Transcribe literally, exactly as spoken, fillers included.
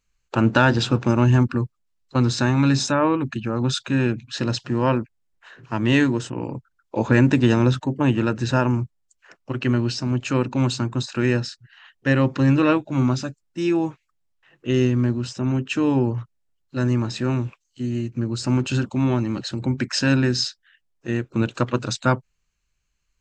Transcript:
pantallas, voy a poner un ejemplo. Cuando están en mal estado, lo que yo hago es que se las pido a amigos o, o gente que ya no las ocupan y yo las desarmo, porque me gusta mucho ver cómo están construidas. Pero poniéndolo algo como más activo, eh, me gusta mucho la animación y me gusta mucho hacer como animación con píxeles, eh, poner capa tras capa.